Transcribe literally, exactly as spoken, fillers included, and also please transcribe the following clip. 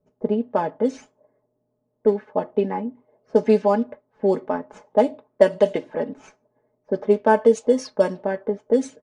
three part is two forty-nine. So we want four parts, right? That's the difference. So three part is this, one part is this,